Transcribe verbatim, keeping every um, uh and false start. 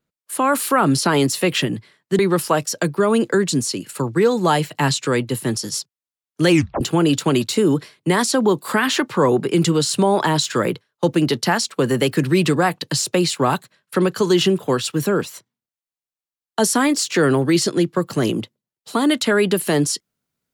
Far from science fiction, the movie reflects a growing urgency for real-life asteroid defenses. Late in twenty twenty-two, NASA will crash a probe into a small asteroid, hoping to test whether they could redirect a space rock from a collision course with Earth. A science journal recently proclaimed, "Planetary defense